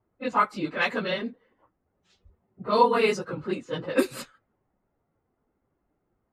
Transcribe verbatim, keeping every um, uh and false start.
I need to talk to you. Can I come in? Go away is a complete sentence.